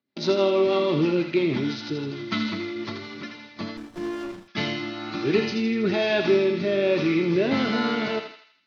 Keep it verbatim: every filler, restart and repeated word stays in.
Are all against us. But if you haven't had enough,